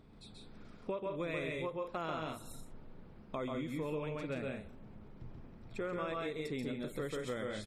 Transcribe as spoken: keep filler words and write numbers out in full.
What way, what path are you following today? Jeremiah eighteen and the first verse.